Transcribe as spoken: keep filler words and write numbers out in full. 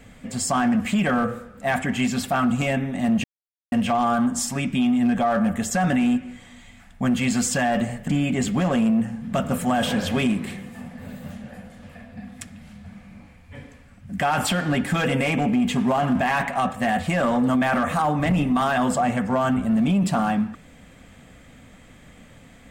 to Simon Peter, after Jesus found him and John sleeping in the Garden of Gethsemane, when Jesus said, "The deed is willing, but the flesh is weak." God certainly could enable me to run back up that hill, no matter how many miles I have run in the meantime.